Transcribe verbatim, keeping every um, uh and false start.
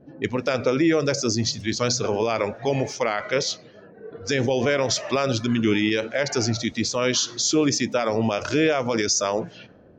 E, portanto, ali onde estas instituições se revelaram como fracas, desenvolveram-se planos de melhoria. Estas instituições solicitaram uma reavaliação